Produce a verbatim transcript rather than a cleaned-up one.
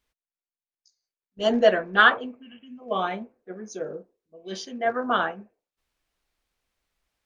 Men that are not included in the line, the reserve, militia never mind.